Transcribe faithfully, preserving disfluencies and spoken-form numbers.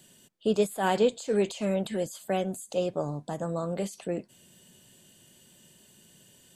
He decided to return to his friend's stable by the longest route.